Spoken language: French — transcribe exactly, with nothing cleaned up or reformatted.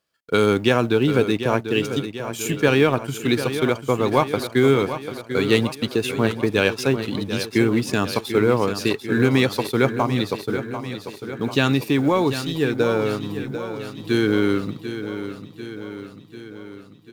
Euh, Geralt de Rive euh, a des Geralt caractéristiques de supérieures à tout ce que les sorceleurs peuvent avoir parce que il euh, y a une explication R P derrière ça. Ils, ils disent que oui, c'est un sorceleur, euh, c'est le meilleur sorceleur parmi les sorceleurs. Donc il y a un effet waouh aussi euh, de, de, de, de, de